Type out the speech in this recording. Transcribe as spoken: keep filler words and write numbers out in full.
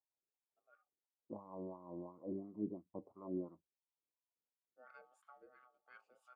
Vallahi Allah emin değilim hatırlamıyorum.